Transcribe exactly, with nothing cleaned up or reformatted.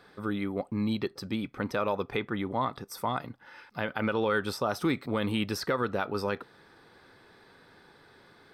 whatever you need it to be. Print out all the paper you want. It's fine. I, I met a lawyer just last week when he discovered that was like,